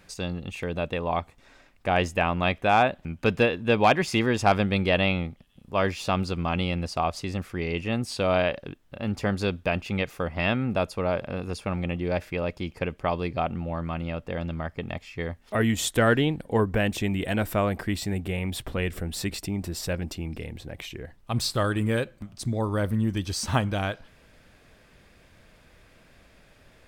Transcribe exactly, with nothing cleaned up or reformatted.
and ensure that they lock guys down like that. But the, the wide receivers haven't been getting large sums of money in this offseason, free agents. So I, in terms of benching it for him, that's what I that's what I'm going to do. I feel like he could have probably gotten more money out there in the market next year. Are you starting or benching the N F L increasing the games played from sixteen to seventeen games next year? I'm starting it. It's more revenue. They just signed that